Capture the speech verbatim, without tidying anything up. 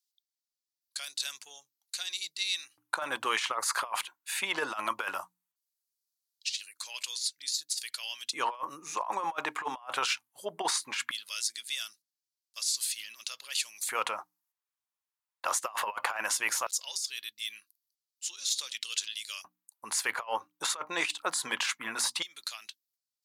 Kein Tempo, keine Ideen, keine Durchschlagskraft, viele lange Bälle. Schiri Kortus ließ die Zwickauer mit ihrer, sagen wir mal diplomatisch, robusten Spielweise gewähren, was zu vielen Unterbrechungen führte. Das darf aber keineswegs als Ausrede dienen. So ist halt die dritte Liga. Und Zwickau ist halt nicht als mitspielendes Team bekannt.